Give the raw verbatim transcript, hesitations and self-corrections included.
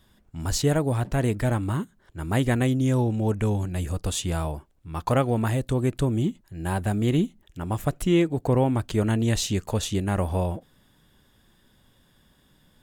Maciaragwo hatarĩ ngarama na maiganainie ũmũndũ na ihoto ciao. Makoragwo mahetwo gĩtũmi na thamiri na mabatie gũkorwo makionania ciĩko ciĩna roho.